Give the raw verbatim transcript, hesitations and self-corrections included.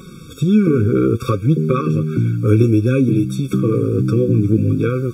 euh, traduites par euh, les médailles et les titres euh, d'or au niveau mondial.